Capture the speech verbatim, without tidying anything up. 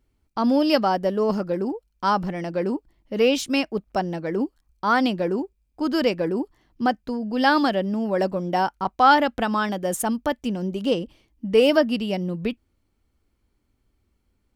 ಅಮೂಲ್ಯವಾದ ಲೋಹಗಳು, ಆಭರಣಗಳು, ರೇಷ್ಮೆ ಉತ್ಪನ್ನಗಳು, ಆನೆಗಳು, ಕುದುರೆಗಳು ಮತ್ತು ಗುಲಾಮರನ್ನು ಒಳಗೊಂಡ ಅಪಾರ ಪ್ರಮಾಣದ ಸಂಪತ್ತಿನೊಂದಿಗೆ ದೇವಗಿರಿಯನ್ನು ಬಿಟ್ಟು